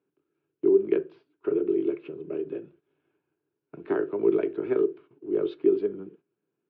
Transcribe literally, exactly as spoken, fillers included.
You wouldn't get credible elections by then. And CARICOM would like to help. We have skills in